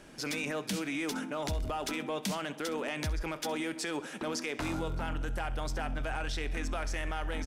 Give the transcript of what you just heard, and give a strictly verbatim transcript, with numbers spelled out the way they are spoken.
To me, he'll do to you. No holds barred, we're both running through. And now he's coming for you too. No escape, we will climb to the top. Don't stop, never out of shape. His box and my rings.